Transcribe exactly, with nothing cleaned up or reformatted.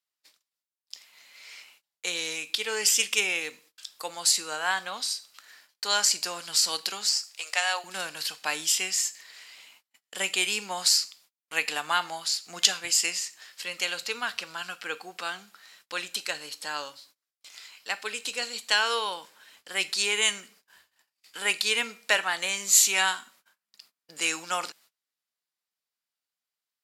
Eh, quiero decir que como ciudadanos, todas y todos nosotros, en cada uno de nuestros países, requerimos, reclamamos muchas veces, frente a los temas que más nos preocupan, políticas de Estado. Las políticas de Estado requieren, requieren permanencia de un orden